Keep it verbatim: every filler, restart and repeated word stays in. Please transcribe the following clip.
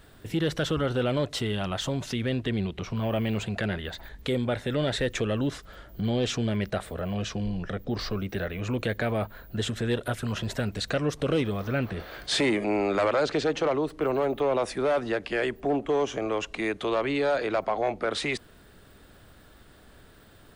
Decir a estas horas de la noche, a las once y veinte minutos, una hora menos en Canarias, que en Barcelona se ha hecho la luz, no es una metáfora, no es un recurso literario, es lo que acaba de suceder hace unos instantes. Carlos Torreiro, adelante. Sí, la verdad es que se ha hecho la luz, pero no en toda la ciudad, ya que hay puntos en los que todavía el apagón persiste.